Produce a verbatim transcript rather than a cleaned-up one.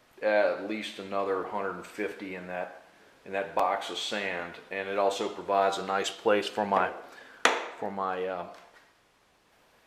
at least another one hundred fifty in that in that box of sand, and it also provides a nice place for my for my uh,